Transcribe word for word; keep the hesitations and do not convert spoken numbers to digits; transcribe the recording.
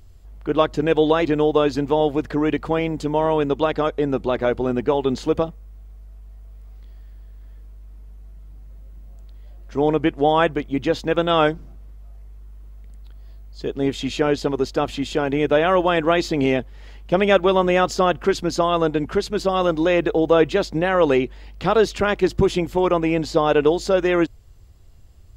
Good luck to Neville Late and all those involved with Carita Queen tomorrow in the black in the black opal in the Golden Slipper. Drawn a bit wide, but you just never know. Certainly if she shows some of the stuff she's shown here. They are away and racing here. Coming out well on the outside, Christmas Island, and Christmas Island led, although just narrowly. Cutter's Track is pushing forward on the inside, and also there is